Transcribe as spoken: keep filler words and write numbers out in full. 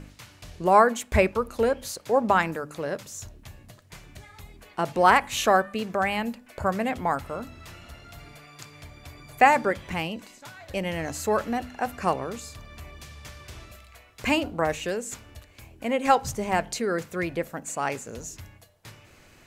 large paper clips or binder clips, a black Sharpie brand permanent marker, fabric paint in an assortment of colors, paint brushes, and it helps to have two or three different sizes,